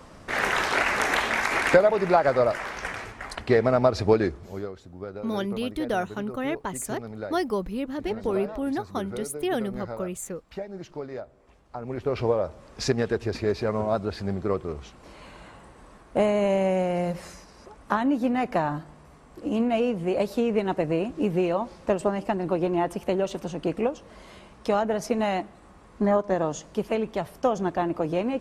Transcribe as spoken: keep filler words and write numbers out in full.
Πέρα από την πλάκα τώρα. মন্দিৰটো দৰ্শন কৰাৰ পাছত মই গভীৰভাৱে পৰিপূৰ্ণ সন্তুষ্টিৰ অনুভৱ কৰিছো। Αν μου λες τώρα σοβαρά, σε μια τέτοια σχέση, αν ο άντρας είναι μικρότερος. Ε, αν η γυναίκα είναι ήδη, έχει ήδη ένα παιδί, ή δύο, τέλος πάντων έχει κάνει την οικογένειά της, έχει τελειώσει αυτός ο κύκλος, και ο άντρας είναι νεότερος και θέλει και αυτός να κάνει οικογένεια.